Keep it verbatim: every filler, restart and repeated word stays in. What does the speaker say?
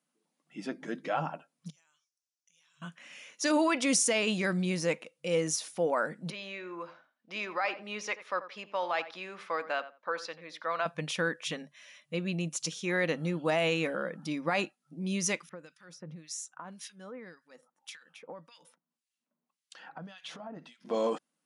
he's a good God. Yeah. Yeah. So who would you say your music is for? Do you do you write music for people like you, for the person who's grown up in church and maybe needs to hear it a new way? Or do you write music for the person who's unfamiliar with church, or both? I mean, I try to do both.